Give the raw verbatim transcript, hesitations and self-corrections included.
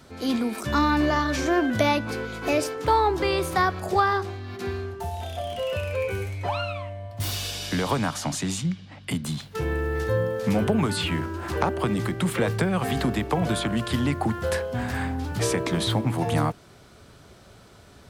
Il ouvre un large bec, laisse tomber sa proie. Le renard s'en saisit et dit: Mon bon monsieur, apprenez que tout flatteur vit aux dépens de celui qui l'écoute. Cette leçon vaut bien